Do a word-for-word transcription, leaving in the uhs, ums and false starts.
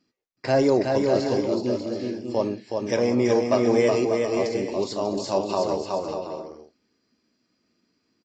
Kayo Podcast von, von Gremio Bagueri aus dem Großraum Sao Paulo.